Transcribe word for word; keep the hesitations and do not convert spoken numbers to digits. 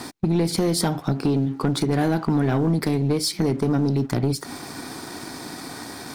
Iglesia de San Joaquín, considerada como la única iglesia de tema militarista.